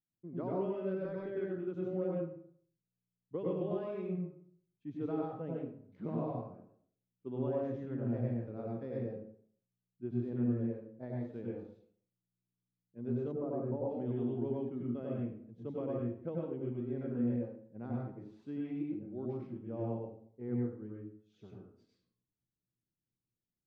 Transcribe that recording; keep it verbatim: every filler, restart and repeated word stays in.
Y'all running that back there this morning? Brother Blaine, she said, I thank God for the last year and a half that I've had this internet access. And that somebody bought me a little Roku thing, and somebody helped me with the internet, and I could see and worship y'all every service.